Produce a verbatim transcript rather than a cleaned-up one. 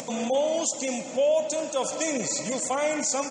The most important of things, you find some